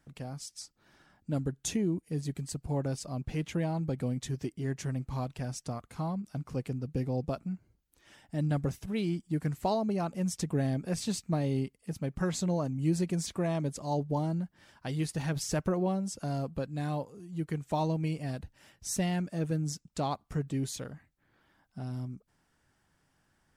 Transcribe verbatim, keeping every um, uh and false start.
podcasts. Number two is you can support us on Patreon by going to the ear training podcast dot com and clicking the big old button. And number three, you can follow me on Instagram. It's just my it's my personal and music Instagram. It's all one. I used to have separate ones, uh, but now you can follow me at sam evans dot producer. Um,